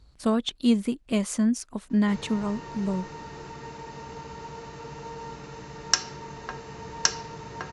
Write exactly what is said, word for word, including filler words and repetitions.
Such is the essence of natural law.